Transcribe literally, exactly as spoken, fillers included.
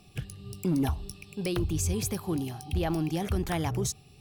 No. veintiséis de junio, Día Mundial contra el Abuso.